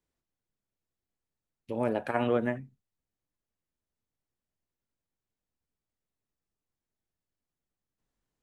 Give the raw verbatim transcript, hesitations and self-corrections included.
Đúng rồi, là căng luôn đấy.